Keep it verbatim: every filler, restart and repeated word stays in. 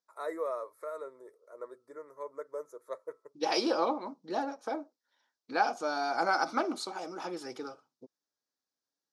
ايوه فعلا، انا مديله ان هو بلاك بانثر فعلا. دي حقيقه اه لا لا فعلا. لا فانا اتمنى بصراحه يعملوا حاجه زي كده.